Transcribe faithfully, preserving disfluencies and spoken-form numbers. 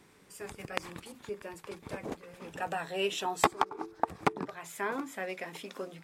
Ça, c'est pas une pipe, c'est un spectacle de cabaret, chanson de Brassens avec un fil conducteur.